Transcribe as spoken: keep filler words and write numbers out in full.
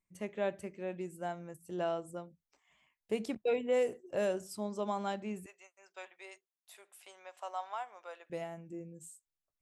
Tekrar tekrar izlenmesi lazım. Peki böyle e, son zamanlarda izlediğiniz böyle bir Türk filmi falan var mı böyle beğendiğiniz?